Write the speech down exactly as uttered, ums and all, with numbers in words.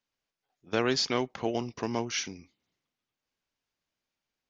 There is no pawn promotion.